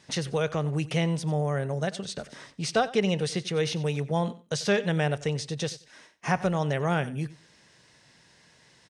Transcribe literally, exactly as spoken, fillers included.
just work on weekends more and all that sort of stuff. You start getting into a situation where you want a certain amount of things to just happen on their own. You